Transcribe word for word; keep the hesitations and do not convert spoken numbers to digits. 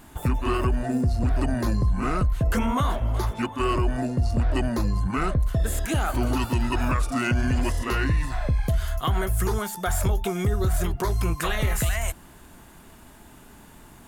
You better move with the movement. Come on. You better move with the movement. Let's go. The rhythm, the master, and you a slave. I'm influenced by smoking mirrors and broken glass.